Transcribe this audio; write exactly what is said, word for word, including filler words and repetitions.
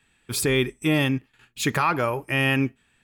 stayed in Chicago and